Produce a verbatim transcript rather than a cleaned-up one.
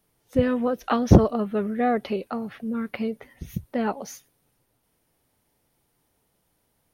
There was also a variety of market stalls.